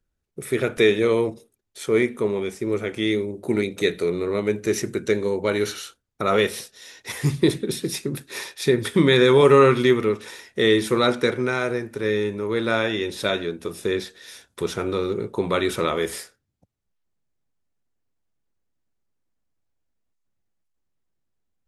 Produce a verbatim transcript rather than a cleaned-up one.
Fíjate, yo soy, como decimos aquí, un culo inquieto. Normalmente siempre tengo varios a la vez. Siempre, siempre me devoro los libros. Eh, suelo alternar entre novela y ensayo, entonces pues ando con varios a la vez.